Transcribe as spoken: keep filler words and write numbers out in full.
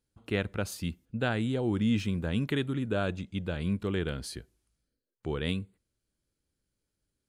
quer para si. Daí a origem da incredulidade e da intolerância. Porém,